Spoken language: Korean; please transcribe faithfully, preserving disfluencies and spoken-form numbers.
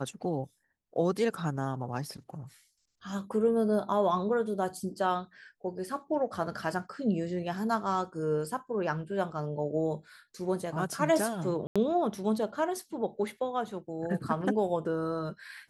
가지고 어딜 가나 아마 맛있을 거야. 아, 그러면은, 아, 안 그래도 나 진짜 거기 삿포로 가는 가장 큰 이유 중에 하나가 그 삿포로 양조장 가는 거고, 두 번째가 아, 진짜? 카레스프, 어, 두 번째가 카레스프 먹고 싶어가지고 가는 거거든.